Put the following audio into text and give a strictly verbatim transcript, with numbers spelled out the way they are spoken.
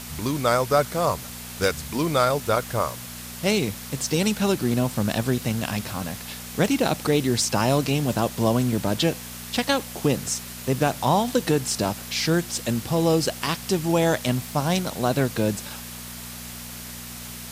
Blue Nile dot com. That's Blue Nile dot com. Hey, it's Danny Pellegrino from Everything Iconic. Ready to upgrade your style game without blowing your budget? Check out Quince. They've got all the good stuff, shirts and polos, activewear, and fine leather goods,